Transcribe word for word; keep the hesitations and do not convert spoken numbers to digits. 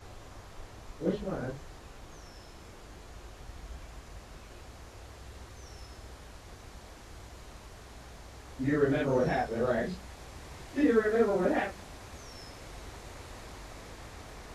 Which one? You remember what happened, right? Do you remember what happened?